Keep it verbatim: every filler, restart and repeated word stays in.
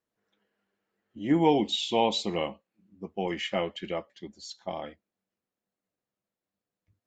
"You old sorcerer," the boy shouted up to the sky.